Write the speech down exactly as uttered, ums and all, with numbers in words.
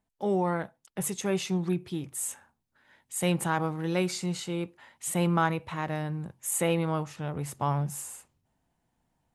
or a situation repeats. Same type of relationship, same money pattern, same emotional response.